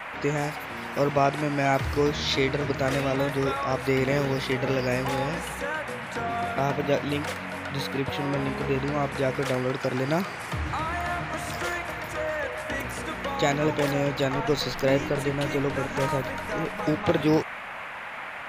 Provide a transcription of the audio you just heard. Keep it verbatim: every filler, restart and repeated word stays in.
हैं और बाद में मैं आपको शेडर बताने वाला हूँ। जो आप देख रहे हैं वो शेडर लगाए हुए हैं। आप लिंक डिस्क्रिप्शन में लिंक दे दूँगा, आप जाकर डाउनलोड कर लेना। चैनल पे नए चैनल को सब्सक्राइब कर देना। चलो बढ़ते हैं। ऊपर जो